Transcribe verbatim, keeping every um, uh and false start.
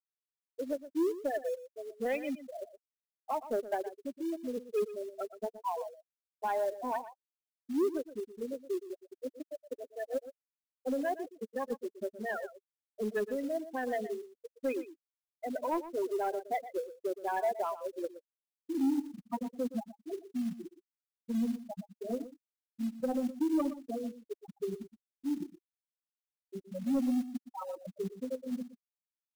is a free service for veterinarian offered by the City Administration of St. Helens via fax, user communication certificate to the service, and emergency services personnel in Brazilian Highlanders for free, and also without effective with data downloaded.